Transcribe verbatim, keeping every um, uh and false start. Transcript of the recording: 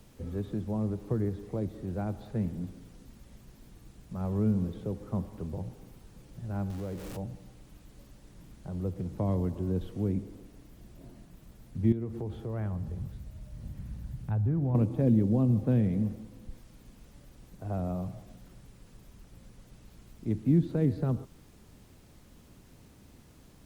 This is one of the prettiest places I've seen. My room is so comfortable, and I'm grateful. I'm looking forward to this week. Beautiful surroundings. I do want to tell you one thing. Uh, if you say something